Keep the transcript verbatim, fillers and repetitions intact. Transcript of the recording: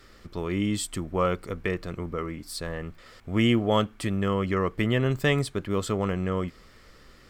employees to work a bit on Uber Eats, and we want to know your opinion on things, but we also want to know